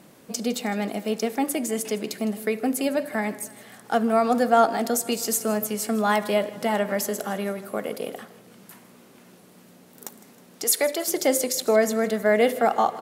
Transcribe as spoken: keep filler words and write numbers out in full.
to determine if a difference existed between the frequency of occurrence of normal developmental speech disfluencies from live data versus audio recorded data. Descriptive statistics scores were diverted for all